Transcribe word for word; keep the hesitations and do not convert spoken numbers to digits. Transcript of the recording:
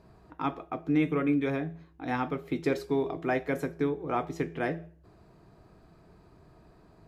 आप अपने अकॉर्डिंग जो है यहाँ पर फीचर्स को अप्लाई कर सकते हो और आप इसे ट्राई